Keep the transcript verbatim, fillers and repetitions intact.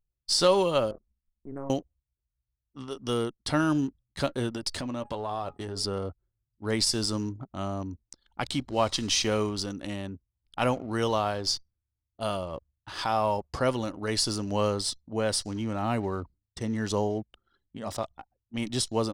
So, uh, you know, the the term co- uh, that's coming up a lot is uh, racism. Um, I keep watching shows and and I don't realize uh, how prevalent racism was, Wes, when you and I were ten years old. You know, I thought, I mean, it just wasn't